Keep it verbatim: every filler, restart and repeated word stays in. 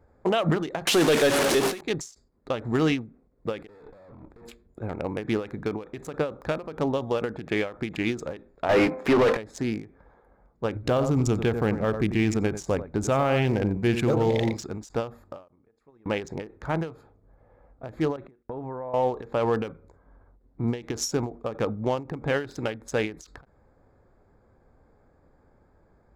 Well, not really. Actually, like I, I think it's like really like um, I don't know, maybe like a good way. It's like a kind of like a love letter to J R P Gs. I I feel like I see like dozens of different R P Gs, and it's like design and visuals and stuff. Um, it's really amazing. It kind of, I feel like overall, if I were to make a sim like a one comparison, I'd say it's